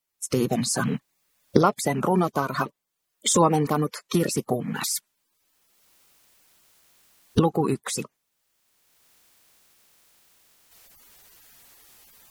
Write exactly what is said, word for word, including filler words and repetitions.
Stevenson. Lapsen runotarha. Suomentanut Kirsi Kunnas. Luku yksi.